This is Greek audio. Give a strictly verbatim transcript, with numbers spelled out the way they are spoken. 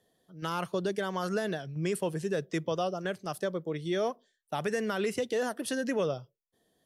να έρχονται και να μας λένε μη φοβηθείτε τίποτα όταν έρθουν αυτοί από Υπουργείο, θα πείτε την αλήθεια και δεν θα κρύψετε τίποτα.